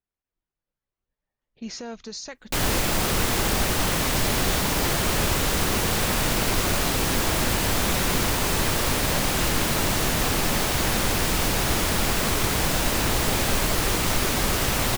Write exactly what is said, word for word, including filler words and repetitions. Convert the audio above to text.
He served as Secretary